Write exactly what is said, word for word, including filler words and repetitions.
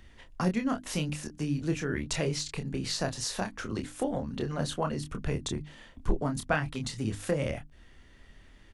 I do not think that the literary taste can be satisfactorily formed unless one is prepared to put one's back into the affair.